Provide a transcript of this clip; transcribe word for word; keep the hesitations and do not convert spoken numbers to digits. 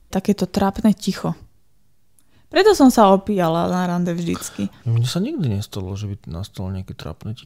takéto trápne ticho. Preto som sa opíjala na rande vždycky. Mne sa nikdy nestalo, že by nastalo nejaké trápne ticho.